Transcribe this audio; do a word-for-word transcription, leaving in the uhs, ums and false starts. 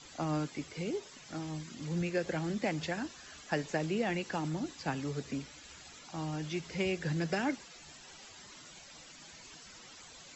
तिथे भूमिगत राहून त्यांच्या हालचाली आणि कामं चालू होती. जिथे घनदाट